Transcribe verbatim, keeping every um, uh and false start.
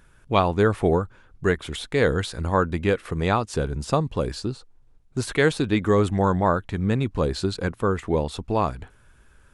While therefore bricks are scarce and hard to get from the outset in some places, the scarcity grows more marked in many places at first well supplied.